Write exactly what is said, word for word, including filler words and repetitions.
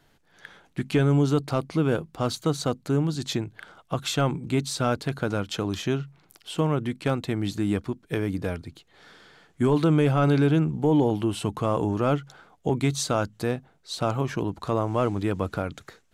Dükkanımızda tatlı ve pasta sattığımız için akşam geç saate kadar çalışır, sonra dükkan temizliği yapıp eve giderdik. Yolda meyhanelerin bol olduğu sokağa uğrar, o geç saatte sarhoş olup kalan var mı diye bakardık.